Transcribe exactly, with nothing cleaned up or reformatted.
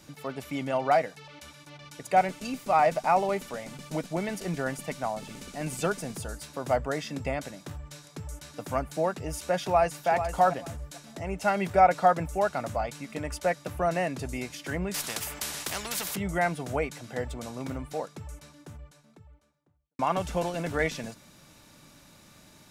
for the female rider. It's got an E five alloy frame with women's endurance technology and Zertz inserts for vibration dampening. The front fork is specialized Fact carbon. Anytime you've got a carbon fork on a bike, you can expect the front end to be extremely stiff and lose a few grams of weight compared to an aluminum fork. Mono total integration is